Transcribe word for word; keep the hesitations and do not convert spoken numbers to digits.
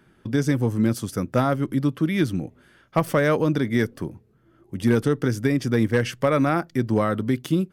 do Desenvolvimento Sustentável e do Turismo, Rafael Andregueto. O diretor-presidente da Invest Paraná, Eduardo Bequim,